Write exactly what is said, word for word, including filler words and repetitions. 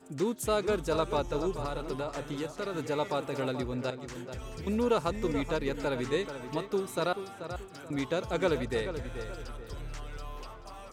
ದೂಧ್ಸಾಗರ್ ಜಲಪಾತವು ಭಾರತದ ಅತಿ ಎತ್ತರದ ಜಲಪಾತಗಳಲ್ಲಿ ಒಂದಾಗಿದೆ. ಮುನ್ನೂರ ಹತ್ತು ಮೀಟರ್ ಎತ್ತರವಿದೆ ಮತ್ತು ಸರಾಸರಿ ಮೀಟರ್ ಅಗಲವಿದೆ.